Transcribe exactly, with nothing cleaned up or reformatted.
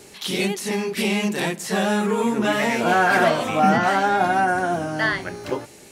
คิดถึงเพียงแต่เธอรู้ไหม